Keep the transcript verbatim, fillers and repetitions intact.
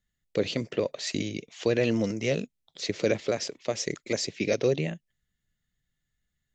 Por ejemplo, si fuera el mundial, si fuera flas- fase clasificatoria,